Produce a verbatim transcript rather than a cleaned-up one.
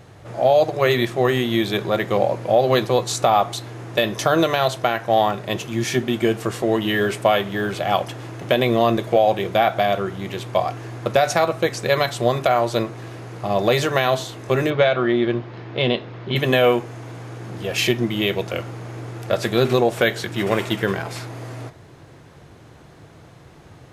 all the way before you use it. Let it go all the way until it stops. Then turn the mouse back on, and you should be good for four years, five years out, depending on the quality of that battery you just bought. But that's how to fix the M X one thousand uh, laser mouse. Put a new battery even in it, even though you shouldn't be able to. That's a good little fix if you want to keep your mouse.